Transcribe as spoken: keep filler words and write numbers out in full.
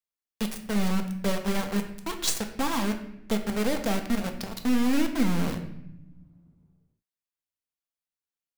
explained that we are with such supply that the little ducky looked at me meaningly.